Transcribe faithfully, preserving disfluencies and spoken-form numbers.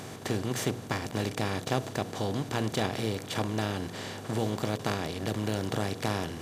ถึง สิบแปดนาฬิกาครับกับผมพันจ่าเอกชำนาญวงกระต่ายดำเนินรายการ